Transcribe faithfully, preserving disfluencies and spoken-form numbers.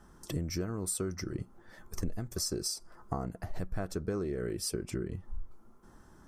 in general surgery with an emphasis on hepatobiliary surgery.